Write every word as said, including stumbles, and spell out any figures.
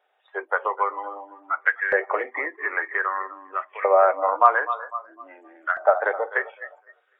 Se empezó con una especie de colitis y le hicieron las pruebas normales hasta tres veces